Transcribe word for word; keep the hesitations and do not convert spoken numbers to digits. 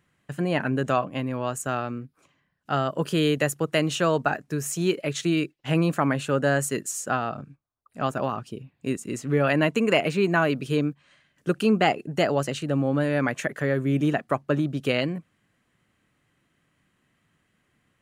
definitely an underdog, and it was um uh okay, there's potential, but to see it actually hanging from my shoulders, it's uh I was like, wow, okay, it's it's real. And I think that actually now it became, looking back, that was actually the moment where my track career really like properly began.